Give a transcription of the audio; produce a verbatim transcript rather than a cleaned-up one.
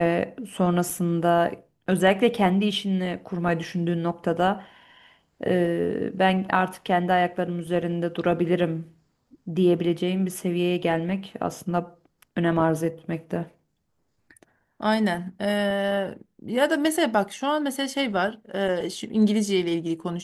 sonrasında özellikle kendi işini kurmayı düşündüğün noktada e, ben artık kendi ayaklarım üzerinde durabilirim diyebileceğim bir seviyeye gelmek aslında önem arz etmekte. Aynen. Eee, ya da mesela bak şu an mesela şey var. Eee, şu İngilizce ile ilgili